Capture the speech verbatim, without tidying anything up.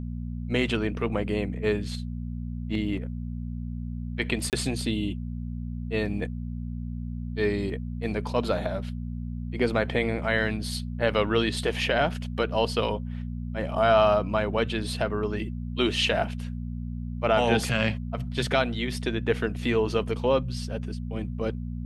majorly improve my game is the the consistency in the in the clubs I have, because my ping irons have a really stiff shaft, but also my uh my wedges have a really loose shaft. But I've oh, just okay. I've just gotten used to the different feels of the clubs at this point. But